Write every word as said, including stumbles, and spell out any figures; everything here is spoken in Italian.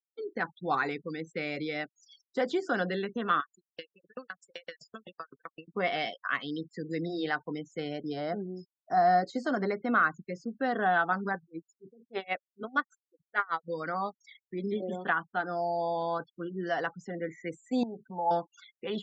attuale come serie. Cioè ci sono delle tematiche che per una serie, adesso non mi ricordo, però comunque è a inizio duemila come serie, mm. eh, ci sono delle tematiche super avanguardistiche che non mi aspettavo, no? Quindi si trattano tipo il, la questione del sessismo, il